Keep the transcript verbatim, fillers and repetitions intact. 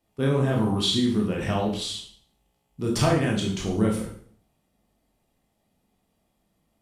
They don't have a receiver that helps. The tight ends are terrific.